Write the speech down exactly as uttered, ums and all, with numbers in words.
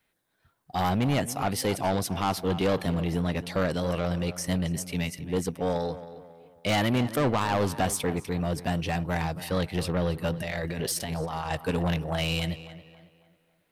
Uh, I mean, yeah, it's, obviously it's almost impossible to deal with him when he's in like a turret that literally makes him and his teammates invisible. And I mean, for a while, his best three v three mode's been gem grab. I feel like he's just really good there, good at staying alive, good at winning lane.